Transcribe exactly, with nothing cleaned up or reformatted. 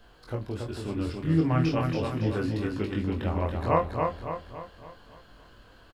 Campus ist so eine Spielgemeinschaft aus der Universität Göttingen und der H W K.